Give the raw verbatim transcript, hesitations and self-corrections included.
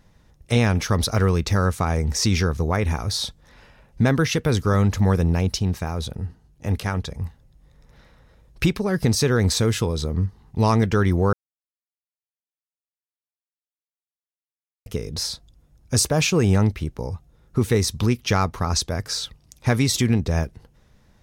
and Trump's utterly terrifying seizure of the White House, membership has grown to more than nineteen thousand, and counting. People are considering socialism, long a dirty word, decades, especially young people who face bleak job prospects, heavy student debt,